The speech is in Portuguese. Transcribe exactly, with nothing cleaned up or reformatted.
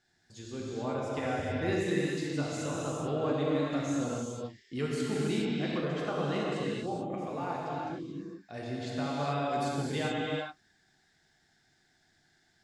dezoito horas, que é a deselitização da boa alimentação. E eu descobri, né, quando a gente estava lendo sobre o povo para falar aqui, a gente estava, eu descobri a